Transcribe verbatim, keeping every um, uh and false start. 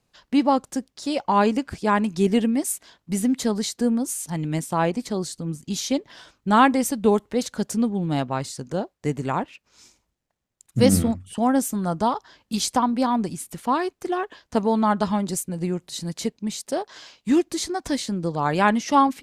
Bir baktık ki aylık yani gelirimiz bizim çalıştığımız hani mesaili çalıştığımız işin neredeyse dört beş katını bulmaya başladı dediler. Ve son- Hmm. sonrasında da işten bir anda istifa ettiler. Tabii onlar daha öncesinde de yurt dışına çıkmıştı. Yurt dışına taşındılar. Yani şu an